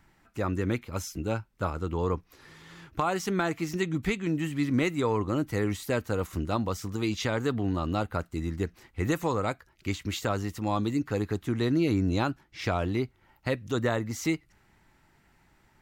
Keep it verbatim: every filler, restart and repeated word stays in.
Katliam demek aslında daha da doğru. Paris'in merkezinde güpegündüz bir medya organı teröristler tarafından basıldı ve içeride bulunanlar katledildi. Hedef olarak geçmişte Hazreti Muhammed'in karikatürlerini yayınlayan Charlie Hebdo dergisi